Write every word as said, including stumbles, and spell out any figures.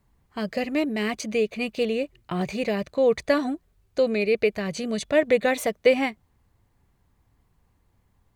अगर मैं मैच देखने के लिए आधी रात को उठता हूँ तो मेरे पिताजी मुझ पर बिगड़ सकते हैं।